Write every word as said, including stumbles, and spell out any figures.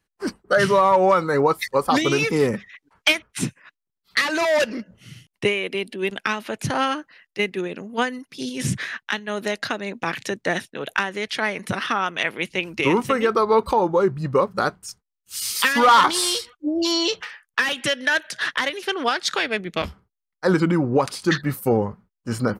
That is what I want, mate. What's what's happening Leave here? It alone. They they're doing Avatar, they're doing One Piece, and now they're coming back to Death Note. Are they trying to harm everything? Don't forget me? about Cowboy Bebop. That's trash. Me, me, I did not. I didn't even watch Cowboy Bebop. I literally watched it before this Netflix